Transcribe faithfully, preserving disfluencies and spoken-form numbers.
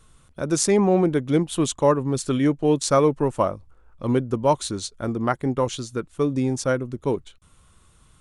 At the same moment, a glimpse was caught of Mister Leopold's sallow profile, amid the boxes and the macintoshes that filled the inside of the coach.